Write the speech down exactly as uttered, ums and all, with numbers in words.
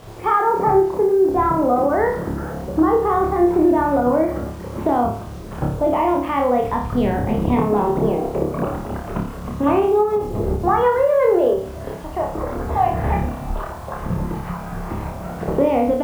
Paddle tends to be down lower. My paddle tends to be down lower. So, like, I don't paddle, like, up here. I paddle down here. Where are you going? Why are you leaving me? There's a